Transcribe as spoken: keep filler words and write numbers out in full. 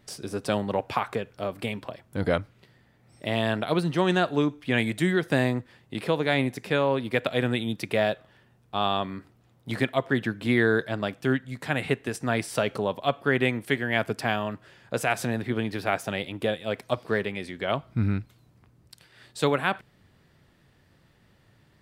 is its own little pocket of gameplay. Okay. And I was enjoying that loop. You know, you do your thing, you kill the guy you need to kill, you get the item that you need to get. Um, you can upgrade your gear, and like there, you kind of hit this nice cycle of upgrading, figuring out the town, assassinating the people you need to assassinate, and get like upgrading as you go. Mm-hmm. So what happened?